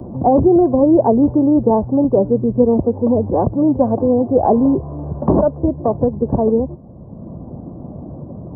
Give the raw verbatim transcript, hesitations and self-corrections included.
ऐसे में भाई अली के लिए जैस्मिन कैसे पीछे रह सकते हैं। जैस्मिन चाहते हैं कि अली सबसे परफेक्ट दिखाई दे।